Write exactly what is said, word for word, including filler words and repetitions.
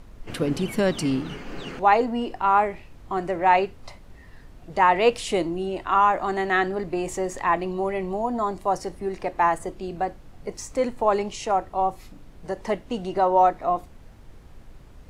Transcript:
twenty thirty. While we are on the right direction, we are on an annual basis adding more and more non-fossil fuel capacity, but it's still falling short of the thirty gigawatt of